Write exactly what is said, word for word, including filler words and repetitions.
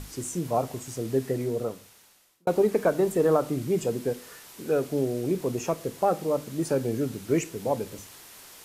excesiv arcul și să-l deteriorăm. Datorită cadenței relativ mici, adică cu un lipo de șapte patru ar trebui să aibă în jur de doisprezece boabe pe